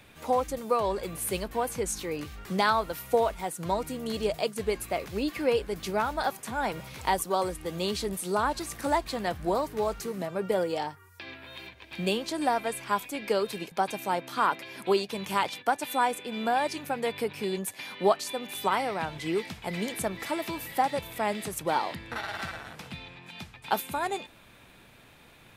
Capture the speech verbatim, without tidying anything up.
important role in Singapore's history. Now the fort has multimedia exhibits that recreate the drama of time, as well as the nation's largest collection of World War Two memorabilia. Nature lovers have to go to the Butterfly Park, where you can catch butterflies emerging from their cocoons, watch them fly around you, and meet some colourful feathered friends as well. A fun and